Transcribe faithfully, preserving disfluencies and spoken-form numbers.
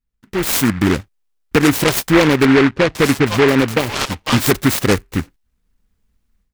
Possibile, per il frastuono degli elicotteri che volano bassi, in cerchi stretti.